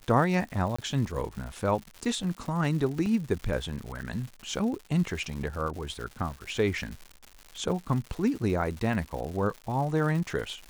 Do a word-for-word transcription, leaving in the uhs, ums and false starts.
Darya Alexandrovna felt disinclined to leave the peasant women, so interesting to her was their conversation. So completely identical were all their interests.